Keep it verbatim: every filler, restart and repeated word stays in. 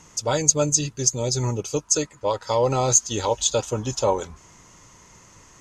neunzehnhundertzweiundzwanzig bis neunzehnhundertvierzig war Kaunas die Hauptstadt von Litauen.